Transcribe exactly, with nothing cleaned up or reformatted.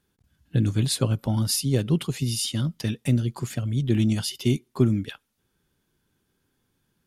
La nouvelle se répand ainsi à d'autres physiciens tel Enrico Fermi de l'université Columbia.